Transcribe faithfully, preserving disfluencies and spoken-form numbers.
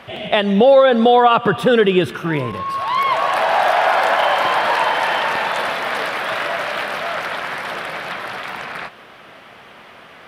and more and more opportunity is created.